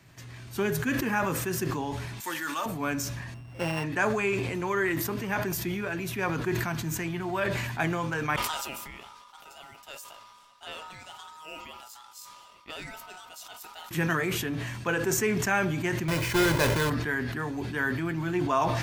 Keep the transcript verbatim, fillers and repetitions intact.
So it's good to have a physical for your loved ones. And that way, in order, if something happens to you, at least you have a good conscience saying, you know what, I know that my... generation, but at the same time, you get to make sure that they're they're they're, they're doing really well.